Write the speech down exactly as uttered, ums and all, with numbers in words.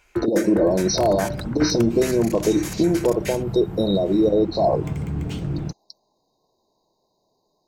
La criatura avanzada desempeña un papel importante en la vida de Carl.